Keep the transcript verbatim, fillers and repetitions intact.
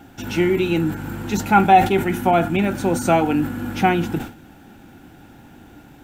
duty and just come back every five minutes or so and change the